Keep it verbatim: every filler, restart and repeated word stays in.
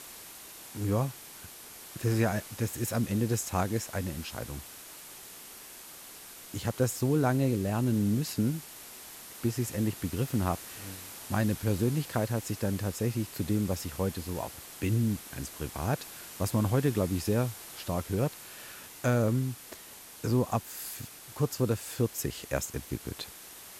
Ja, das ist ja das ist am Ende des Tages eine Entscheidung. Ich habe das so lange lernen müssen, bis ich es endlich begriffen habe. Meine Persönlichkeit hat sich dann tatsächlich zu dem, was ich heute so auch bin, ganz privat, was man heute, glaube ich, sehr stark hört, ähm, so ab f- kurz vor der vierzig erst entwickelt.